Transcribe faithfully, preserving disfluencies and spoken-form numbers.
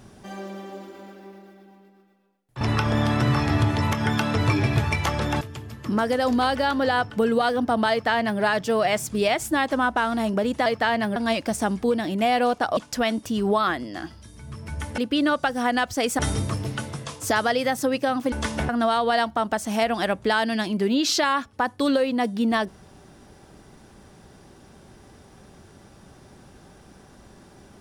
Magandang umaga mula Bulwagang Pambalitaan ng Radyo S B S. Narito mga pangunahing balita ng ngayong kasampu ng Enero taong twenty twenty-one. Pilipino paghahanap sa isang sa balita sa wikang Filipino, ang nawawalang pampasaherong eroplano ng Indonesia patuloy na ginag